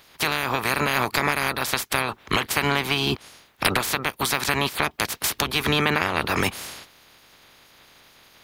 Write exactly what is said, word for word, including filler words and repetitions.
Celého věrného kamaráda se stal mlčenlivý a do sebe uzavřený chlapec s podivnými náladami.